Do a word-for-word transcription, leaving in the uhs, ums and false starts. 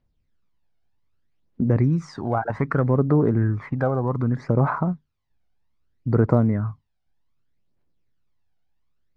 باريس. وعلى فكرة برضو ال... في دولة برضو نفسي اروحها، بريطانيا.